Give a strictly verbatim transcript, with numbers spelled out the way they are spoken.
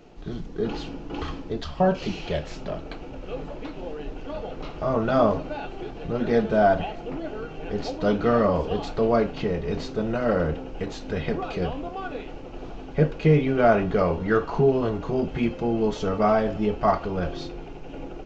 It's it's hard to get stuck. Oh no. Look at that. It's the girl. It's the white kid. It's the nerd. It's the hip kid. Hip kid, you gotta go. You're cool and cool people will survive the apocalypse.